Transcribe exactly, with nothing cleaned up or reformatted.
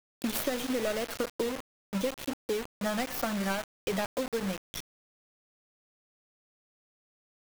Il s'agit de la lettre O diacritée d'un accent grave et d'un O bonnet.